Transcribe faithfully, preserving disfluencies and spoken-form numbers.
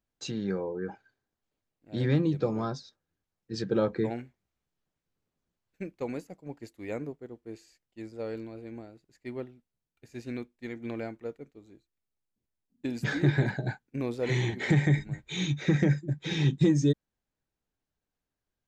Sí, obvio. A Y ver, ven y démosle. Tomás, ese pelado que, Tom. Tom está como que estudiando, pero pues quién sabe, él no hace más. Es que igual, este sí no tiene, no le dan plata, entonces él estudia y pues no sale porque pues le fue mal. en serio,